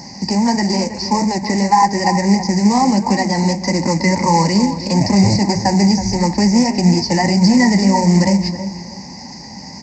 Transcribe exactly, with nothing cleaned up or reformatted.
Perché una delle forme più elevate della grandezza di un uomo è quella di ammettere i propri errori, e introduce questa bellissima poesia che dice: la regina delle ombre